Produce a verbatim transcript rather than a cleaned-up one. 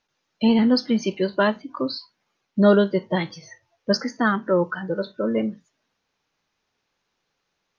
Eran los principios básicos, no los detalles, los que estaban provocando los problemas.